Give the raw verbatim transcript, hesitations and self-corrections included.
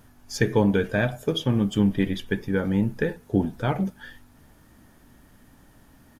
Secondo e terzo sono giunti rispettivamente Coulthard